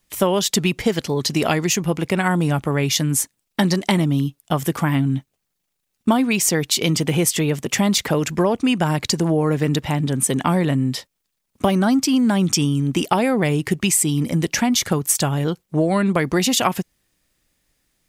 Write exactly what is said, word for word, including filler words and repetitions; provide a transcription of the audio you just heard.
thought to be pivotal to the Irish Republican Army operations and an enemy of the Crown. My research into the history of the trench coat brought me back to the War of Independence in Ireland. By nineteen nineteen, the I R A could be seen in the trench coat style worn by British officers